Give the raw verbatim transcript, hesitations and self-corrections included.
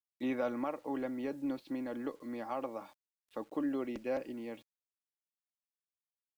إذا المرء لم يدنس من اللؤم عرضه فكل رداء يرث